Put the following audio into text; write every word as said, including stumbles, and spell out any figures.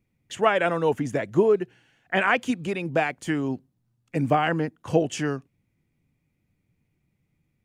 right. I don't know if he's that good. And I keep getting back to environment, culture,